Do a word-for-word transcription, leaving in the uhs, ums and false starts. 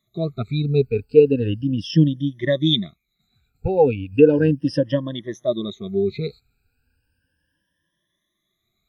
raccolta firme per chiedere le dimissioni di Gravina. Poi De Laurentiis ha già manifestato la sua voce